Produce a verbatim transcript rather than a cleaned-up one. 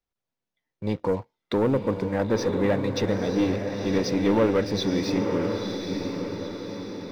Nico tuvo la oportunidad de servir a Nichiren allí y decidió volverse su discípulo.